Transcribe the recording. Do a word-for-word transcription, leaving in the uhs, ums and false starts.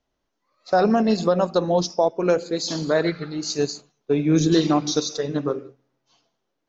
Salmon is one of the most popular fish and very delicious, though usually not sustainable.